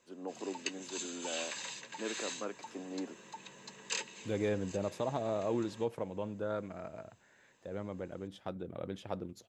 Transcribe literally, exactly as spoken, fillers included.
نخرج بننزل آه، نركب مركب في النيل. ده جامد. ده انا بصراحه اول اسبوع في رمضان ده ما تقريبا ما بنقابلش حد ما بقابلش حد من صحابي.